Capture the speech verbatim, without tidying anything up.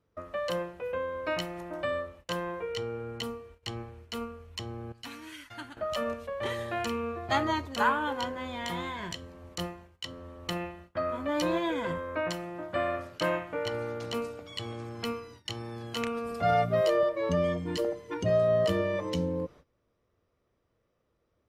나나야 좀 나와. 나나야 나나야